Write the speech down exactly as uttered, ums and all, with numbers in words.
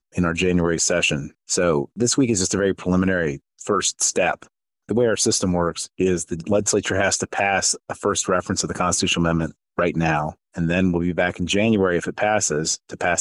in our January session. So this week is just a very preliminary first step. The way our system works is the legislature has to pass a first reference of the constitutional amendment right now. And then we'll be back in January if it passes to pass